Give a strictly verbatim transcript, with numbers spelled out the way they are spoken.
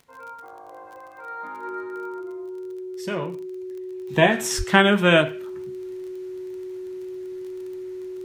So that's kind of a